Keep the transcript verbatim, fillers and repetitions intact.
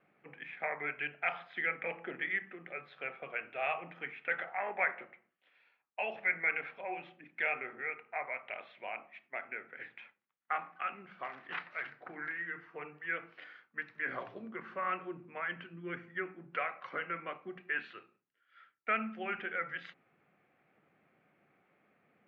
Und ich habe in den achtzigern dort gelebt und als Referendar und Richter gearbeitet. Auch wenn meine Frau es nicht gerne hört, aber das war nicht meine Welt. Am Anfang ist ein Kollege von mir mit mir herumgefahren und meinte nur, hier und da könne man gut essen. Dann wollte er wissen,